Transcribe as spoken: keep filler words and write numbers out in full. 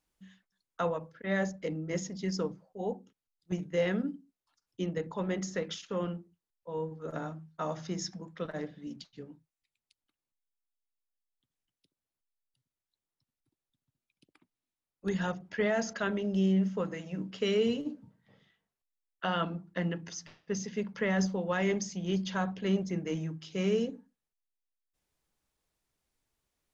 our prayers and messages of hope with them in the comment section of uh, our Facebook Live video. We have prayers coming in for the U K, um, and specific prayers for Y M C A chaplains in the U K.